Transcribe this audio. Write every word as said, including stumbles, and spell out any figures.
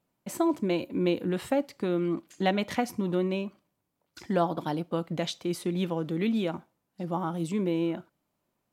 mais, mais le fait que la maîtresse nous donnait l'ordre à l'époque d'acheter ce livre, de le lire, et voir un résumé,